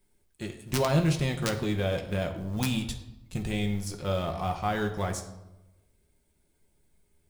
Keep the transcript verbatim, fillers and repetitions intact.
it, do I understand correctly that, that wheat contains uh, a higher glycemic